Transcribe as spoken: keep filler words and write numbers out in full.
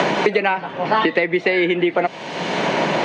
Diyan na, si Tevi say hindi pa na